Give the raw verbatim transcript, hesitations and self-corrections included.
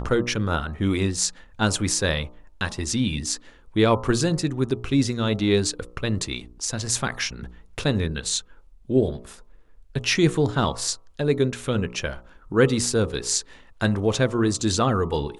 approach a man who is, as we say, at his ease, we are presented with the pleasing ideas of plenty, satisfaction, cleanliness, warmth, a cheerful house, elegant furniture, ready service, and whatever is desirable